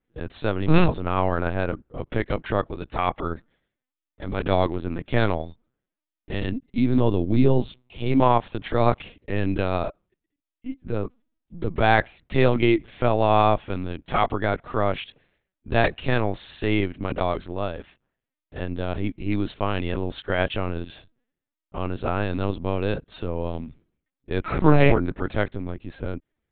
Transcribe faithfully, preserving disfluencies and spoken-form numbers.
at seventy mm. miles an hour, and I had a, a pickup truck with a topper, and my dog was in the kennel. And even though the wheels came off the truck and uh, the the back tailgate fell off and the topper got crushed, that kennel saved my dog's life. And uh, he he was fine. He had a little scratch on his on his eye, and that was about it. So um, it's right. important to protect him, like you said.